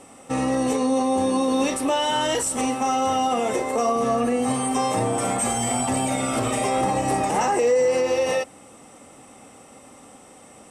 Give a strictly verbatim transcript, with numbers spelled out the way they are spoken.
Ooh, it's my sweetheart calling.